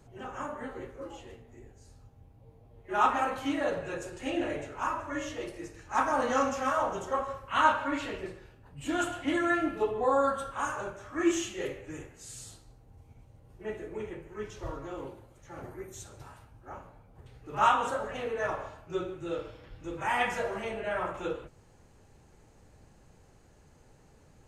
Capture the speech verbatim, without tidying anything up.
You know, I really appreciate this. You know, I've got a kid that's a teenager. I appreciate this. I've got a young child that's grown. I appreciate this. Just hearing the words, I appreciate this, meant that we had reached our goal of trying to reach somebody, right? The Bibles that were handed out, the, the, the bags that were handed out, the